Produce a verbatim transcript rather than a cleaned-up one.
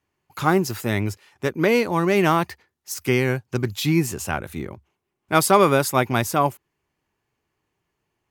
kinds of things that may or may not scare the bejesus out of you. Now, some of us, like myself,